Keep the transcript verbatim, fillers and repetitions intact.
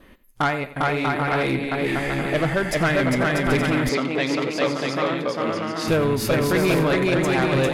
I I I I have a hard time thinking of something so so bringing like a tablet